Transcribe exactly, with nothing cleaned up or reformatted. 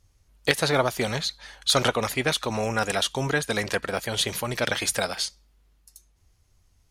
Estas grabaciones son reconocidas como una de las cumbres de la interpretación sinfónica registradas.